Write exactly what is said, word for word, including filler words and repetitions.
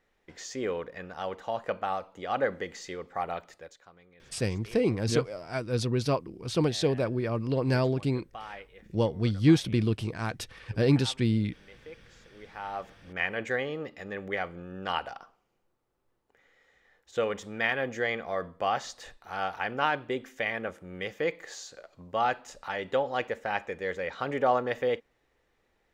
Big Sealed, and I'll talk about the other Big Sealed product that's coming. Same thing. And so uh, as a result, so much so that we are lo- now looking, well, we used to be looking at uh, industry. We have Mana Drain, and then we have Nada. So it's Mana Drain or bust. Uh, I'm not a big fan of Mythics, but I don't like the fact that there's a one hundred dollars Mythic,